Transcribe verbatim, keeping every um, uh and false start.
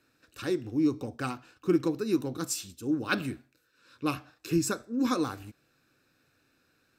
睇唔好呢個國家，佢哋覺得呢個國家遲早玩完。嗱，其實烏克蘭